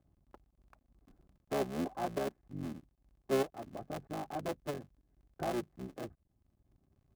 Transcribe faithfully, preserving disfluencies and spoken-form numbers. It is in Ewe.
Tɔʋu aɖe si to agbasasa aɖe te. Kaɖiti